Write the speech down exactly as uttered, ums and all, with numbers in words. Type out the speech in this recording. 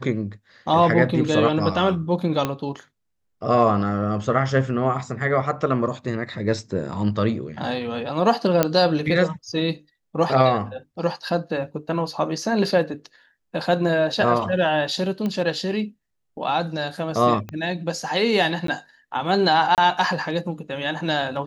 بوكينج. اه الحاجات دي بوكينج، ايوه انا بتعامل بصراحة. ببوكينج على طول. اه انا أنا بصراحة شايف ان هو احسن حاجة، وحتى لما رحت هناك حجزت عن طريقه يعني. ايوه ايوه انا رحت الغردقه قبل في ناس. كده بس ايه، رحت اه. رحت خد كنت انا واصحابي السنه اللي فاتت، خدنا شقه في اه. شارع شيراتون، شارع شيري، وقعدنا خمس ايام اه. هناك. بس حقيقي يعني احنا عملنا أ- أ- احلى حاجات ممكن تعمل. يعني احنا لو